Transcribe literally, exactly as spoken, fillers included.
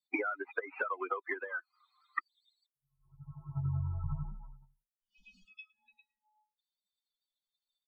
beyond the space shuttle. We hope you're there.